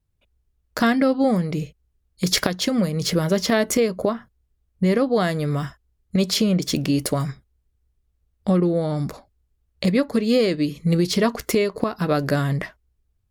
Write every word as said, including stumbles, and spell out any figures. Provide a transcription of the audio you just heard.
kandi obundi ekika kimwe nikibanza kyateekwa reero obwanyuma n'ekindi kigaitwamu. Oruwombo. Ebyokurya ebi nibikira kuteekwa Abaganda.